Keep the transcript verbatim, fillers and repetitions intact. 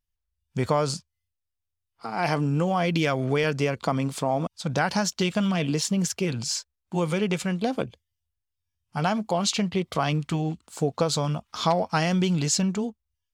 because I have no idea where they are coming from. So that has taken my listening skills to a very different level. And I'm constantly trying to focus on how I am being listened to